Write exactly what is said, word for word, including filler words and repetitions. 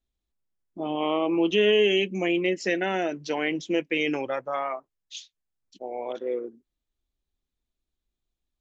अ, मुझे एक महीने से ना जॉइंट्स में पेन हो रहा था। और